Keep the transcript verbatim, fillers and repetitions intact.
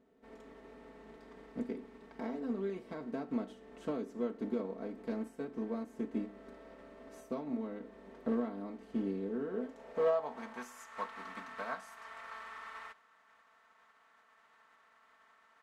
Okay, I don't really have that much choice where to go. I can settle one city somewhere around here. Probably this spot would be the best.